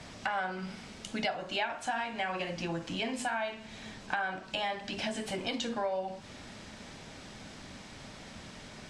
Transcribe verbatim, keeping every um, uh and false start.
Um, we dealt with the outside, now we got to deal with the inside. Um, and because it's an integral